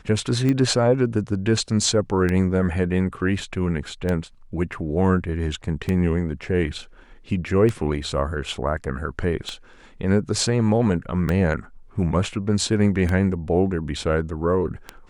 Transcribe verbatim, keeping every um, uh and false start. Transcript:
just as he decided that the distance separating them had increased to an extent which warranted his continuing the chase. He joyfully saw her slacken her pace, and at the same moment a man, who must have been sitting behind a boulder beside the road,